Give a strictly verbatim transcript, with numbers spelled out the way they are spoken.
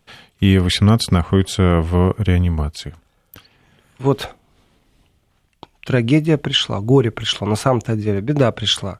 и восемнадцать находятся в реанимации. Вот трагедия пришла, горе пришло, на самом-то деле беда пришла.